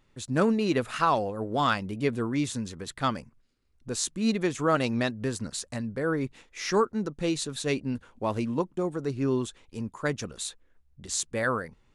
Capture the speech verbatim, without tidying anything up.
There's no need of howl or whine to give the reasons of his coming. The speed of his running meant business, and Barry shortened the pace of Satan while he looked over the hills incredulous, despairing.